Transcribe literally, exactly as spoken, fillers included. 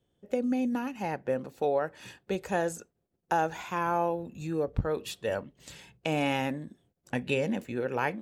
they may not have been before because of how you approach them. And again, if you're like